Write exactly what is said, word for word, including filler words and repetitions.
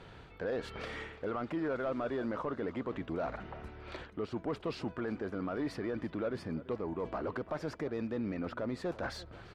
tres. El banquillo del Real Madrid es mejor que el equipo titular. Los supuestos suplentes del Madrid serían titulares en toda Europa. Lo que pasa es que venden menos camisetas.